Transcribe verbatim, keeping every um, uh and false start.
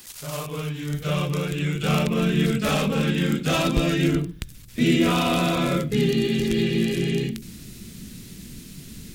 W W W W W B R B